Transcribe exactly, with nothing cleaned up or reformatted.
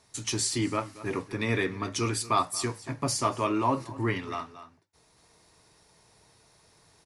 successiva, per ottenere maggiore spazio, è passato all'Odd Grenland.